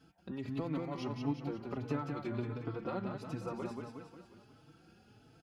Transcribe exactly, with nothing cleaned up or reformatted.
Ніхто не може бути притягнутий до відповідальності за вислів